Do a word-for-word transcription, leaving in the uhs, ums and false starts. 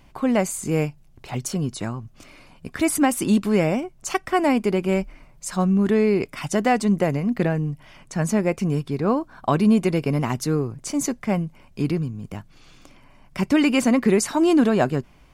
콜라스의 별칭이죠. 크리스마스 이브에 착한 아이들에게 선물을 가져다 준다는 그런 전설 같은 얘기로 어린이들에게는 아주 친숙한 이름입니다. 가톨릭에서는 그를 성인으로 여겼